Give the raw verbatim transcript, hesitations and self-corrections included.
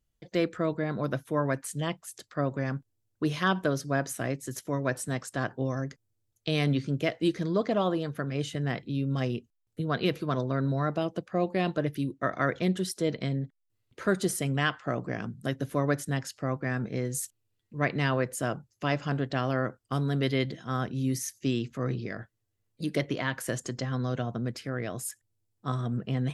Day program or the For What's Next program, we have those websites. It's for what's next dot org. And you can get, you can look at all the information that you might, you want, if you want to learn more about the program, but if you are, are interested in purchasing that program, like the For What's Next program is right now, it's a five hundred dollars unlimited uh, use fee for a year. You get the access to download all the materials um, and the